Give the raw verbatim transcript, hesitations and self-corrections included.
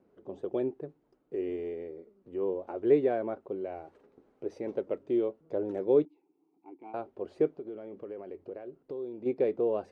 consecuente. Eh, yo hablé ya además con la presidenta del partido, Carolina Goy. Acá, por cierto, que no hay un problema electoral. Todo indica y todo hace